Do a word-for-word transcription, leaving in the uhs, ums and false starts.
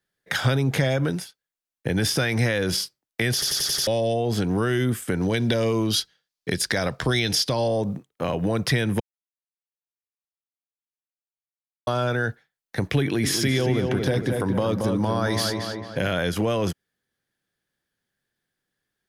hunting cabins, and this thing has walls and roof and windows. It's got a pre-installed uh, one ten volt liner, completely sealed, sealed and protected, and protected from bugs, bugs and mice, and mice. Uh, as well as